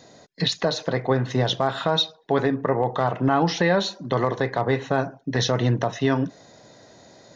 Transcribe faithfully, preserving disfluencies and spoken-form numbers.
Estas frecuencias bajas pueden provocar náuseas, dolor de cabeza, desorientación.